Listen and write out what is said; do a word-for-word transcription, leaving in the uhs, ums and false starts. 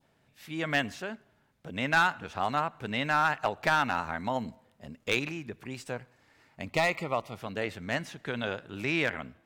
Vier mensen, Peninna, dus Hanna, Peninna, Elkana, haar man en Eli, de priester. En kijken wat we van deze mensen kunnen leren